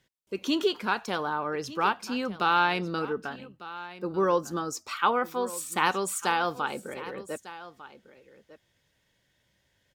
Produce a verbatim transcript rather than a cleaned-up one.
The Kinky Cocktail Hour is brought to you by Motor Bunny, the world's most powerful saddle-style vibrator.